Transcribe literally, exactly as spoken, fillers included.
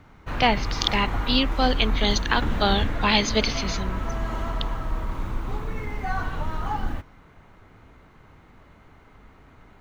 tests that Birbal influenced Akbar by his witticisms.